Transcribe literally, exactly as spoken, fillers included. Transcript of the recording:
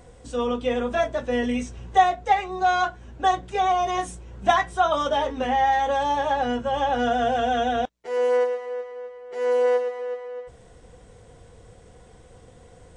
Solo quiero verte feliz, te tengo, me tienes, that's all that matters.